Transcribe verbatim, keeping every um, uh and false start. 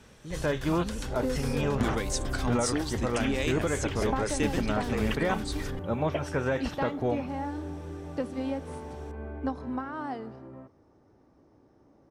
Союз оценил белорусский парламентские выборы, которые прошли семнадцатого ноября, можно сказать, в таком